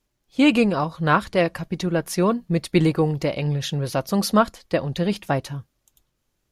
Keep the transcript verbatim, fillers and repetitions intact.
Hier ging auch nach der Kapitulation mit Billigung der englischen Besatzungsmacht der Unterricht weiter.